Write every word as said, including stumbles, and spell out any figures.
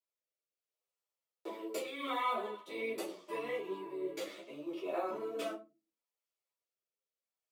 My baby, ain't got a lot.